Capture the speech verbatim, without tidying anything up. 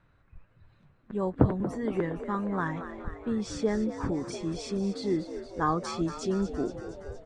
有朋自远方来，必先苦其心志，劳其筋骨。